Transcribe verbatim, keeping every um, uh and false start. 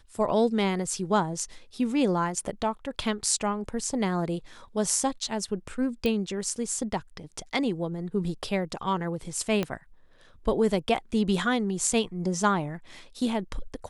For old man as he was, he realized that Doctor Kemp's strong personality was such as would prove dangerously seductive to any woman whom he cared to honor with his favor. But with a get-thee-behind-me, Satan desire, he had put the